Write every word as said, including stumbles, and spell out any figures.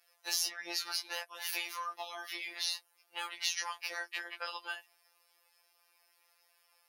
The series was met with favorable reviews, noting strong character development.